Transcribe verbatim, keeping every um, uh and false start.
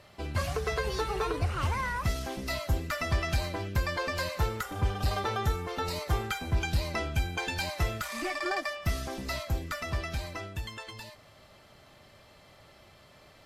可以碰碰你的牌了哦。Get close。